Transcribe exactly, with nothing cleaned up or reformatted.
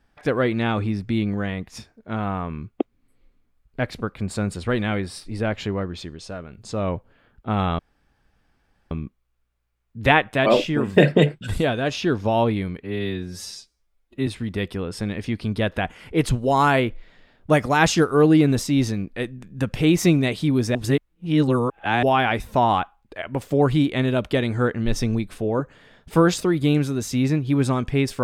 that right now he's being ranked um, expert consensus. Right now he's he's actually wide receiver seven. So um, that that oh. sheer yeah that sheer volume is is ridiculous. And if you can get that, it's why like last year early in the season the pacing that he was at, why I thought before he ended up getting hurt and missing week four, first three games of the season he was on pace for